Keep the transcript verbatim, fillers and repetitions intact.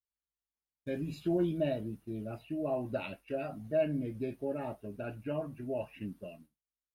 Per i suoi meriti e la sua audacia venne decorato da George Washington.